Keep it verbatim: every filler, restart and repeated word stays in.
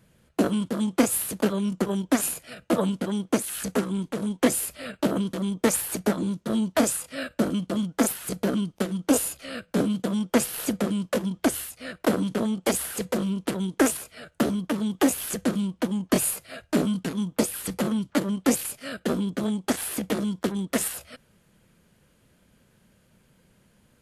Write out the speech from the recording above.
Boom boom bus, boom boom bus, boom boom bus, boom boom bus, boom boom bus, boom boom bus, boom boom bus, boom boom bus, boom boom bus, boom boom bus, boom boom bus, boom boom bus, boom boom bus, boom boom bus, boom boom bus, boom boom bus, boom boom bus, boom boom bus.